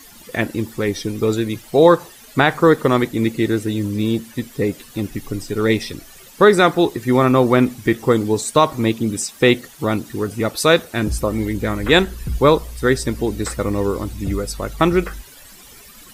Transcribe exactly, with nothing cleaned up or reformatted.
and inflation. Those are the four macroeconomic indicators that you need to take into consideration. For example, if you want to know when Bitcoin will stop making this fake run towards the upside and start moving down again, well, it's very simple. Just head on over onto the U S five hundred.